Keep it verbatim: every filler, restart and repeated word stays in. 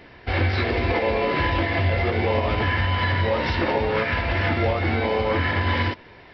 more, everyone, once more, one more.